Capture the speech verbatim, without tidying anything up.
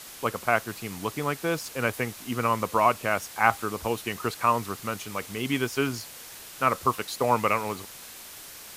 like a Packer team looking like this. And I think even on the broadcast after the postgame, Chris Collinsworth mentioned like maybe this is not a perfect storm, but I don't know,